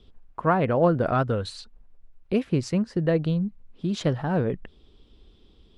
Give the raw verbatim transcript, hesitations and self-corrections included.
cried all the others. "If he sings it again, he shall have it."